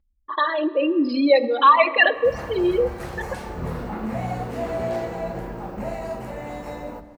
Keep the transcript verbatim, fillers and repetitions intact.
Ah, entendi agora. Ah, eu quero assistir.